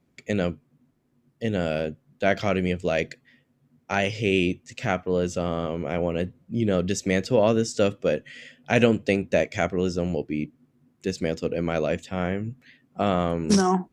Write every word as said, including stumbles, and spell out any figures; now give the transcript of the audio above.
in a in a dichotomy of like, I hate capitalism, I want to, you know, dismantle all this stuff, but I don't think that capitalism will be dismantled in my lifetime. Um, no.